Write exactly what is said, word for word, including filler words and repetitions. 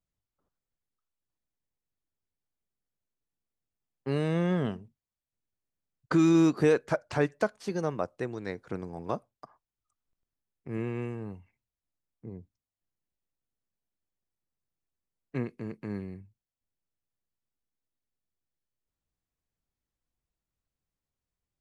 음, 그, 그, 다- 달짝지근한 맛 때문에 그러는 건가? 음, 음, 음, 음, 음.